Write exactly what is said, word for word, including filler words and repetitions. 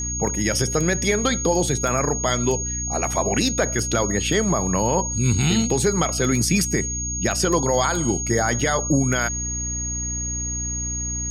porque ya se están metiendo y todos están arropando a la favorita, que es Claudia Sheinbaum, ¿no? Uh-huh. Entonces Marcelo insiste, ya se logró algo, que haya una